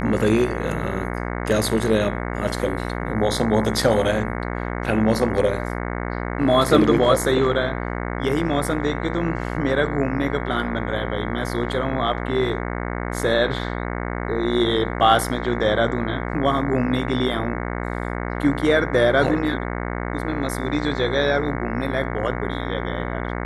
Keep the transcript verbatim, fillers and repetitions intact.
बताइए क्या सोच रहे हैं आप आजकल? मौसम बहुत अच्छा हो रहा है, ठंड मौसम हो रहा है। मौसम तो बहुत सही हो रहा है। यही मौसम देख के तो मेरा घूमने का प्लान बन रहा है भाई। मैं सोच रहा हूँ आपके शहर ये पास में जो देहरादून है वहाँ घूमने के लिए आऊँ, क्योंकि यार देहरादून यार उसमें मसूरी जो जगह है यार वो घूमने लायक बहुत बढ़िया जगह है यार।